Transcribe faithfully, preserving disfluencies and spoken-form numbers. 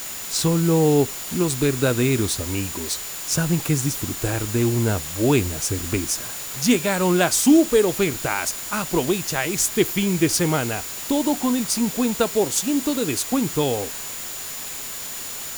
Solo los verdaderos amigos saben qué es disfrutar de una buena cerveza. Llegaron las super ofertas. Aprovecha este fin de semana. Todo con el cincuenta por ciento de descuento.